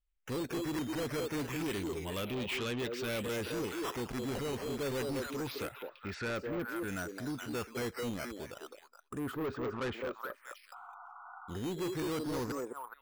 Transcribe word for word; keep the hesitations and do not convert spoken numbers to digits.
Только перед запертой дверью молодой человек сообразил, что прибежал сюда в одних трусах, и, соответственно, ключ достать неоткуда. Пришлось возвращаться. Двигатель отнял...